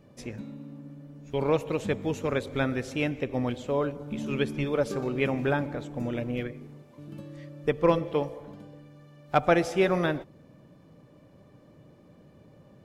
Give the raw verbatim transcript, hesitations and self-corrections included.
Su rostro se puso resplandeciente como el sol y sus vestiduras se volvieron blancas como la nieve. De pronto aparecieron ante